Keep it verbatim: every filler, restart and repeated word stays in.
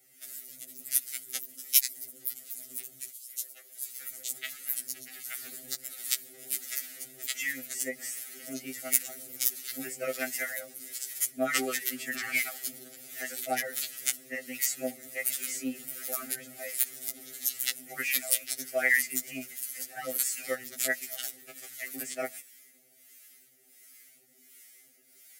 June sixth, twenty twenty-one, Woodstock, Ontario. Marwood International has a fire that makes smoke that can be seen kilometers away. Unfortunately, the fire is contained to pallets stored in the parking lot at Woodstock